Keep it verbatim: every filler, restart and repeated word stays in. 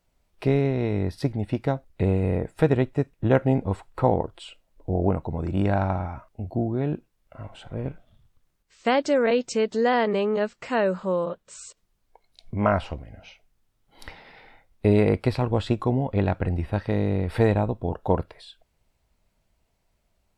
¿Qué significa eh, Federated Learning of Cohorts? O bueno, como diría Google, vamos a ver. Federated Learning of Cohorts. Más o menos. Eh, que es algo así como el aprendizaje federado por cortes.